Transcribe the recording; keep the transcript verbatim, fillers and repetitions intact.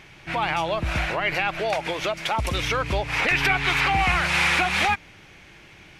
Fiala, right half wall, goes up top of the circle. His shot to score! The